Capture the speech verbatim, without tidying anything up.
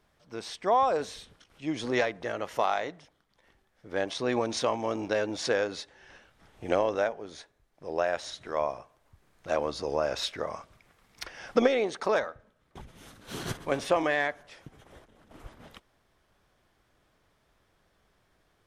The straw is usually identified eventually when someone then says, you know, that was the last straw. That was the last straw. The meaning is clear. When some act